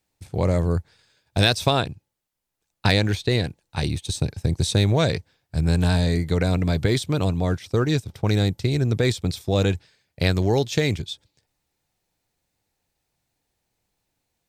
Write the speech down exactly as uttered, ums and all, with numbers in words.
whatever. And that's fine. I understand. I used to think the same way. And then I go down to my basement on March thirtieth of twenty nineteen, and the basement's flooded, and the world changes.